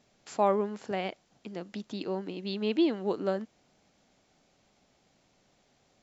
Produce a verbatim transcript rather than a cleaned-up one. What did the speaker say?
four room flat in a B T O maybe maybe in Woodland